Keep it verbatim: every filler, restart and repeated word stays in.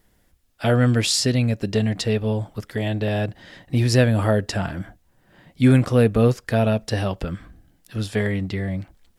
I remember sitting at the dinner table with Granddad, and he was having a hard time. You and Clay both got up to help him. It was very endearing.